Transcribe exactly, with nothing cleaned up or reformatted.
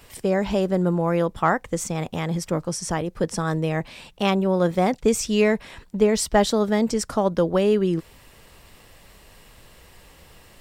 Fairhaven Memorial Park. The Santa Ana Historical Society puts on their annual event. This year, their special event is called The Way We